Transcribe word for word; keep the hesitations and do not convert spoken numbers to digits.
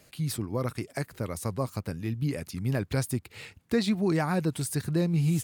كيس الورق أكثر صداقة للبيئة من البلاستيك تجب إعادة استخدامه